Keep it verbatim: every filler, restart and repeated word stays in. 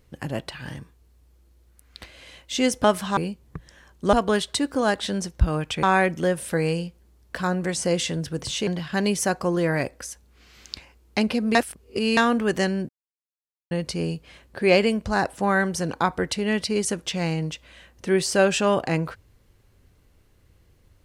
at a time. She is published two collections of poetry, Hard, Live Free, Conversations with She, and Honeysuckle Lyrics, and can be found within community, creating platforms and opportunities of change through social and